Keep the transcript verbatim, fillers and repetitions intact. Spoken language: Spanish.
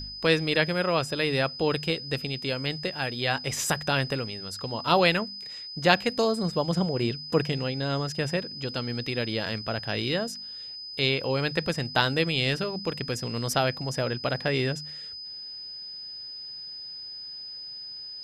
Pues mira que me robaste la idea porque definitivamente haría exactamente lo mismo. Es como, ah bueno, ya que todos nos vamos a morir porque no hay nada más que hacer, yo también me tiraría en paracaídas. Eh, obviamente pues en tándem y eso, porque pues uno no sabe cómo se abre el paracaídas.